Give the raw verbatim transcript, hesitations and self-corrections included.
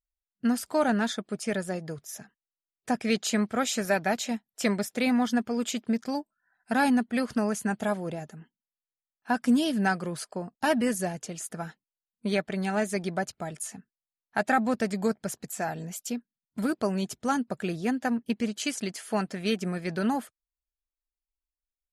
Но скоро наши пути разойдутся. Так ведь чем проще задача, тем быстрее можно получить метлу. Райна плюхнулась на траву рядом. А к ней в нагрузку обязательства. Я принялась загибать пальцы. Отработать год по специальности, выполнить план по клиентам и перечислить в фонд ведьм и ведунов